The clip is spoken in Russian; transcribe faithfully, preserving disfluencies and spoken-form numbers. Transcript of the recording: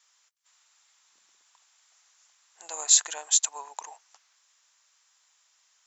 давай сыграем с тобой в игру